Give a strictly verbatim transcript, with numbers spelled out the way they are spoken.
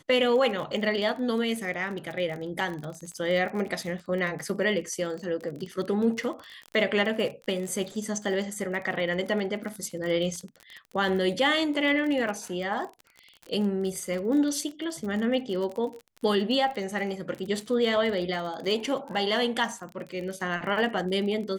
Pero bueno, en realidad no me desagrada mi carrera, me encanta. O sea, estudiar comunicaciones fue una súper elección, es algo que disfruto mucho, pero claro que pensé quizás tal vez hacer una carrera netamente profesional en eso. Cuando ya entré a la universidad, en mi segundo ciclo, si más no me equivoco, volví a pensar en eso, porque yo estudiaba y bailaba. De hecho, bailaba en casa, porque nos agarró la pandemia, entonces